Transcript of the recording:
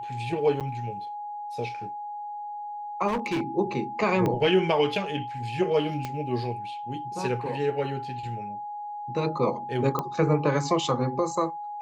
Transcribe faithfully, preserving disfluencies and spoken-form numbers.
plus vieux royaume du monde. Sache-le. Ah, ok, ok, carrément. Le royaume marocain est le plus vieux royaume du monde aujourd'hui. Oui, c'est la plus D'accord, vieille royauté du monde. d'accord, Et d'accord, très intéressant, je savais pas ça.